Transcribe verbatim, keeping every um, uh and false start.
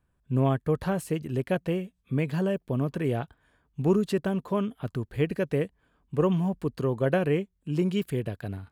ᱱᱚᱣᱟ ᱴᱚᱴᱷᱟ ᱥᱮᱪ ᱞᱮᱠᱟᱛᱮ ᱢᱮᱜᱷᱟᱞᱚᱭ ᱯᱚᱱᱚᱛ ᱨᱮᱭᱟᱜ ᱵᱩᱨᱩ ᱪᱮᱛᱟᱱ ᱠᱷᱚᱱ ᱟᱹᱛᱩ ᱯᱷᱮᱰ ᱠᱟᱛᱮ ᱵᱨᱚᱦᱢᱚᱯᱩᱛᱨᱚ ᱜᱟᱰᱟ ᱨᱮ ᱞᱤᱸᱜᱤ ᱯᱷᱮᱰ ᱟᱠᱟᱱᱟ ᱾